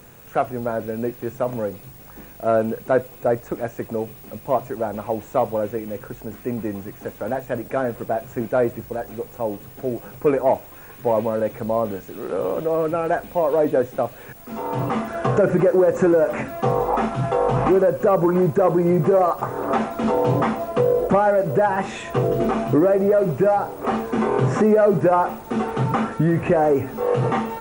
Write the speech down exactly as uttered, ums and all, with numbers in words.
travelling around in a nuclear submarine. And they, they took our signal and parked it around the whole sub while I was eating their Christmas din-dins, et cetera. And actually had it going for about two days before they actually got told to pull, pull it off by one of their commanders. Oh, no, no, that part radio stuff. Don't forget where to look. With a w w w dot pirate dash radio dot co dot u k.